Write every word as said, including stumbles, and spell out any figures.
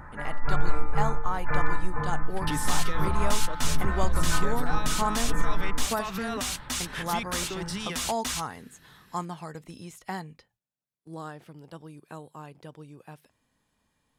at W L I W dot org slash radio and welcome your comments, questions, and collaborations of all kinds on the Heart of the East End. Live from the W L I W F